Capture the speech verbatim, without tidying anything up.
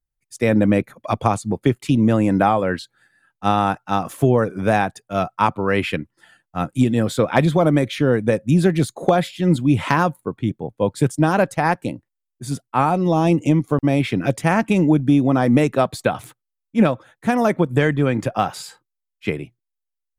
stand to make a possible fifteen million dollars uh, uh, for that uh, operation. Uh, you know, so I just want to make sure that these are just questions we have for people, folks. It's not attacking. This is online information. Attacking would be when I make up stuff, you know, kind of like what they're doing to us, Shady.